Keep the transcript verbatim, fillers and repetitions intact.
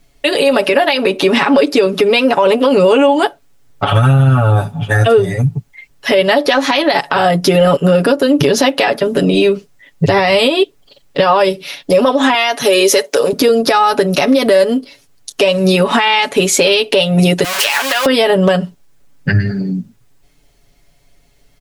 Đứng yên mà kiểu nó đang bị kiềm hãm ở trường, trường đang ngồi lên con ngựa luôn á. À, ra ừ. thế. Thì nó cho thấy là à, Trường là một người có tính kiểm soát cao trong tình yêu. Đấy. Rồi, những bông hoa thì sẽ tượng trưng cho tình cảm gia đình. Càng nhiều hoa thì sẽ càng nhiều tình cảm đối với gia đình mình. Ừ.